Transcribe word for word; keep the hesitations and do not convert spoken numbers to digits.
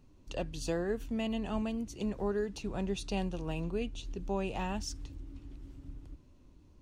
observe men and omens in order to understand the language? The boy asked.